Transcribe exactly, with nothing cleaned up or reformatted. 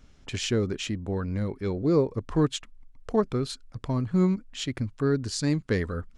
to show that she bore no ill will, approached Porthos, upon whom she conferred the same favor,